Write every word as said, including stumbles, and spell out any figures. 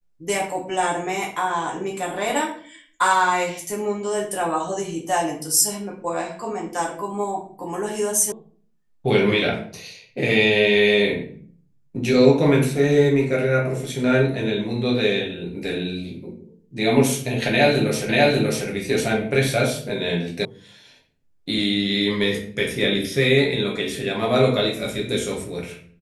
de acoplarme a mi carrera a este mundo del trabajo digital. Entonces, ¿me puedes comentar cómo, cómo lo has ido haciendo? Pues mira, eh, yo comencé mi carrera profesional en el mundo del, del, digamos, en general, de los, general, de los servicios a empresas, en el te- y me especialicé en lo que se llamaba localización de software.